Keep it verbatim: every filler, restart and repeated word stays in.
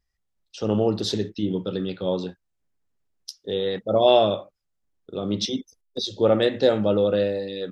sono molto selettivo per le mie cose. Eh, però l'amicizia sicuramente è un valore